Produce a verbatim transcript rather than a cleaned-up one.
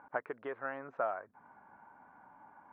I could get her inside.